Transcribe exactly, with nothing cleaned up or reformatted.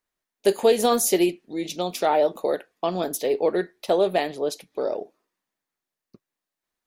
The Quezon City Regional Trial Court on Wednesday ordered televangelist Bro.